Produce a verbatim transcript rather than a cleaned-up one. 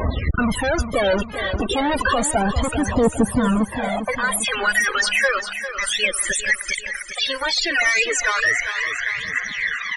On the first day, the king of Kosar took his horse to Sam and asked him whether it was true, as he had suspected, that he wished to marry his daughter.